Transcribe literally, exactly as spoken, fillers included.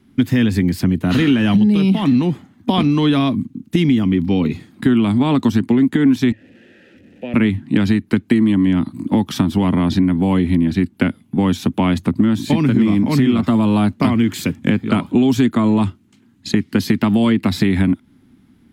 nyt Helsingissä mitään rillejä, mutta niin. pannu, pannu ja timjami voi. Kyllä, valkosipulin kynsi, pari ja sitten timjamia oksan suoraan sinne voihin ja sitten voissa paistat myös on sitten hyvä, niin sillä hyvä. tavalla, että, että lusikalla sitten sitä voita siihen